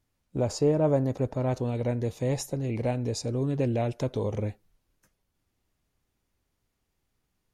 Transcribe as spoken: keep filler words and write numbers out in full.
La sera venne preparata una grande festa nel grande salone dell'Alta Torre.